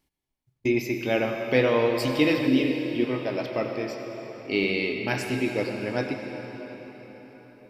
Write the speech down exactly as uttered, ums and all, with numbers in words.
Sí, sí, claro. Pero si quieres venir, yo creo que a las partes eh, más típicas, emblemáticas.